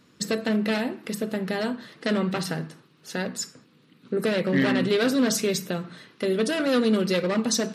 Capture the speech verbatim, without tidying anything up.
Està tancat, que està tancada, que no han passat, saps? El que deia, com quan et lleves d'una siesta, que dius vaig a dormir deu minuts i que van passar